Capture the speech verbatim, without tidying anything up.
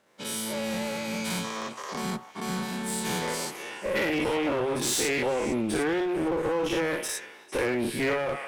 Anyone who wants to say what I'm doing for a project, down here